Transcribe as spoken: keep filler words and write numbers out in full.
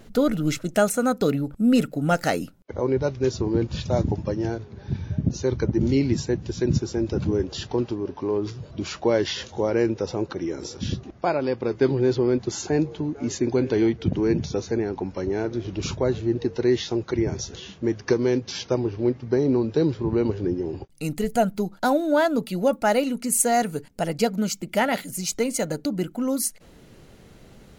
do Hospital Sanatório Mirko Macai. A unidade nesse momento está a acompanhar cerca de mil setecentos e sessenta doentes com tuberculose, dos quais quarenta são crianças. Para a lepra temos nesse momento cento e cinquenta e oito doentes a serem acompanhados, dos quais vinte e três são crianças. Medicamentos estamos muito bem, não temos problemas nenhum. Entretanto, há um ano que o aparelho que serve para diagnosticar a resistência da tuberculose